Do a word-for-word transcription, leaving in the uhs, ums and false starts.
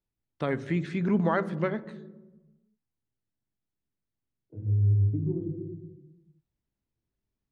طيب في في جروب معين في دماغك؟ آه، في جروب.